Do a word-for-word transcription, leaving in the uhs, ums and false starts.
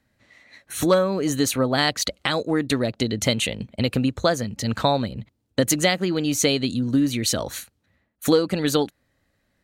Flow is this relaxed, outward-directed attention, and it can be pleasant and calming. That's exactly when you say that you lose yourself. Flow can result